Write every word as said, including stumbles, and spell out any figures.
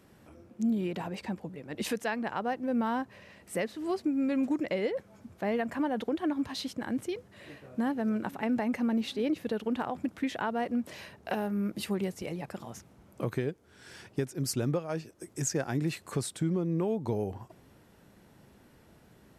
Nee, da habe ich kein Problem mit. Ich würde sagen, da arbeiten wir mal selbstbewusst mit, mit einem guten L, weil dann kann man da drunter noch ein paar Schichten anziehen. Na, wenn man auf einem Bein kann man nicht stehen. Ich würde da drunter auch mit Plüsch arbeiten. Ähm, ich hole jetzt die L-Jacke raus. Okay. Jetzt im Slam-Bereich ist ja eigentlich Kostüme No-Go.